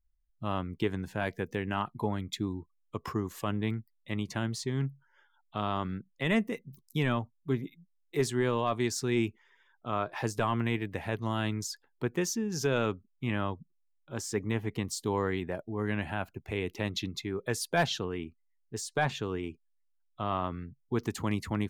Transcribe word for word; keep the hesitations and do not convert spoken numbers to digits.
um, given the fact that they're not going to approve funding anytime soon. Um, and, it, you know, Israel obviously uh, has dominated the headlines, but this is a, you know, a significant story that we're going to have to pay attention to, especially, especially um, with the twenty twenty